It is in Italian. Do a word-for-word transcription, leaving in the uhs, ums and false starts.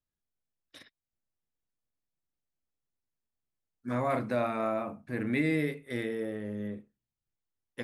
Ma guarda, per me è,